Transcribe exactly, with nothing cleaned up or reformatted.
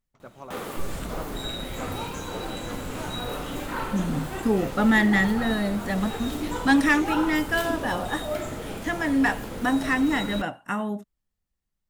แต่พอเราถูกประมาณนั้นเลยแต่บางบางครั้งปิ๊งนะก็แบบถ้ามันแบบบางครั้งอยากจะแบบเอา